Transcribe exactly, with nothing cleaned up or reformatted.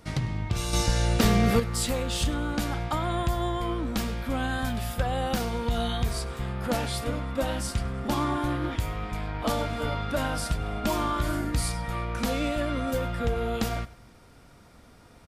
Invitation on the grand farewells, crush the best one of the best ones, clear liquor.